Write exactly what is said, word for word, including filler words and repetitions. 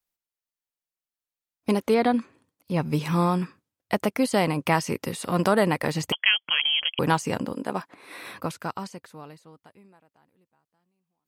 Minä tiedän ja vihaan, että kyseinen käsitys on todennäköisesti kuin asiantunteva, koska aseksuaalisuutta ymmärretään ylipäätään.